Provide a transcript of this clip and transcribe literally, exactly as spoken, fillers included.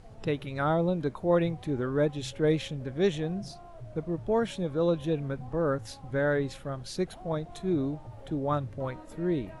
Taking Ireland according to the registration divisions, the proportion of illegitimate births varies from six point two to one point three.